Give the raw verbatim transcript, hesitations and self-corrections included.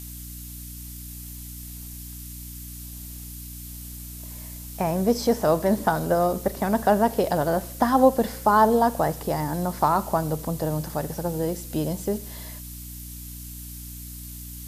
Eh, invece io stavo pensando, perché è una cosa che, allora, stavo per farla qualche anno fa, quando appunto era venuta fuori questa cosa delle experiences,